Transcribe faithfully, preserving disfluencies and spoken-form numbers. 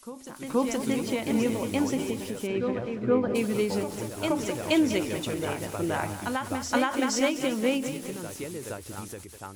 Ik hoop dat, ik hoop dat dit je in ieder geval inzicht heeft gegeven. Ik wilde even deze korte inzicht met je delen vandaag. En laat me zeker weten.